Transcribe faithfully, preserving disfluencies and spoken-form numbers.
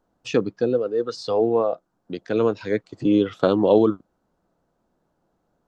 مش هو بيتكلم عن ايه، بس هو بيتكلم عن حاجات كتير، فاهم؟ واول